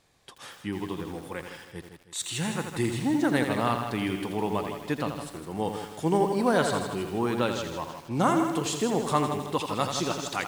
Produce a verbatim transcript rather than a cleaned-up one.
ということで、もうこれえ付き合いができないんじゃないかなっていうところまで言ってたんですけれども、この岩屋さんという防衛大臣は何としても韓国と話がしたい